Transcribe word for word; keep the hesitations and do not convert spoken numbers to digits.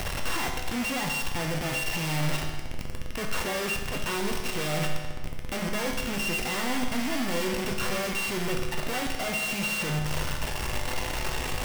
Pet and dress are the best kind. For clothes put on with care, and both Missus Allen and her maid declared she looked quite as she should.